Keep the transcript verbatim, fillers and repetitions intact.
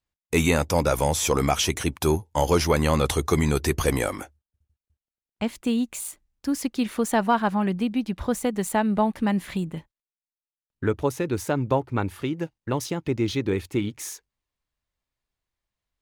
Ayez un temps d'avance sur le marché crypto en rejoignant notre communauté premium. F T X, tout ce qu'il faut savoir avant le début du procès de Sam Bankman-Fried. Le procès de Sam Bankman-Fried, l'ancien P D G de F T X.